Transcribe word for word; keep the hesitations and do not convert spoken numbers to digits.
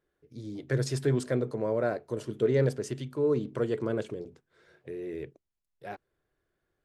Y, pero sí estoy buscando como ahora consultoría en específico y project management. Eh,